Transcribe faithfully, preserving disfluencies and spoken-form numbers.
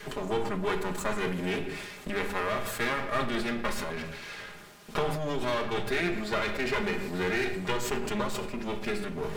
Quand on voit que le bois est en trace d'abîmer, il va falloir faire un deuxième passage. Quand vous rabotez, vous n'arrêtez jamais. Vous allez d'un seul tenant sur toutes vos pièces de bois.